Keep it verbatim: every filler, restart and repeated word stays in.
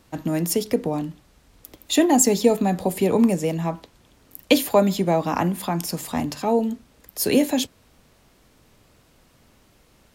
neunzig geboren. Schön, dass ihr euch hier auf meinem Profil umgesehen habt. Ich freue mich über eure Anfragen zur freien Trauung, zu Eheversprechen